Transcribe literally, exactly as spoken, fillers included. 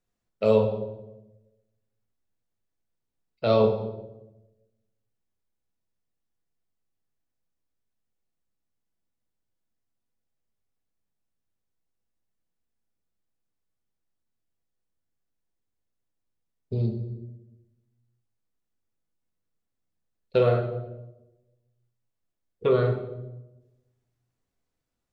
اه. اه. مم. تمام. تمام.